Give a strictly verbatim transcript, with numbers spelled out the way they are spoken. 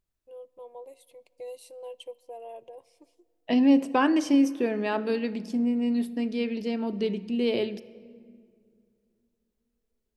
Unutmamalıyız çünkü güneş ışınları çok zararlı. Evet, ben de şey istiyorum ya, böyle bikininin üstüne giyebileceğim o delikli elbise